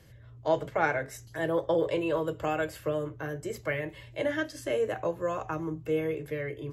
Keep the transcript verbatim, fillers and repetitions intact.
all the products. I don't own any other products from uh, this brand, and I have to say that overall I'm very very